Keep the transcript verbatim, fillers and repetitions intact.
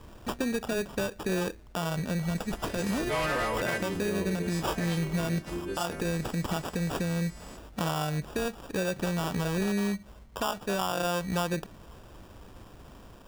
It's been declared set to um, enhance its fitness. Hopefully we're going to be seeing them out doing some testing soon. Um, fifth, you're looking at Marie, Castellano, Nugget.